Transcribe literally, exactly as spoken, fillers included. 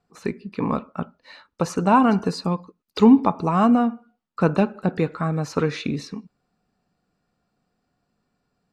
sakykime, pasidarant tiesiog trumpą planą, kada apie ką mes rašysim.